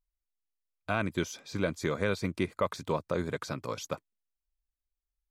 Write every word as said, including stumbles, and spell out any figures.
Äänitys Silenzio Helsinki kaksituhattayhdeksäntoista.